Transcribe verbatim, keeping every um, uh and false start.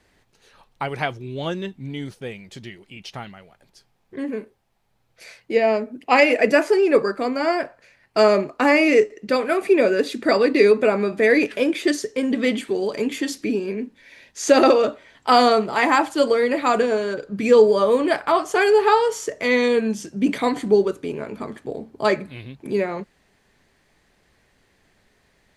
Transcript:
I would have one new thing to do each time I went. Mm-hmm. Yeah, I, I definitely need to work on that. Um, I don't know if you know this, you probably do, but I'm a very anxious individual, anxious being. So, um, I have to learn how to be alone outside of the house and be comfortable with being uncomfortable. Like, Mm-hmm. you know.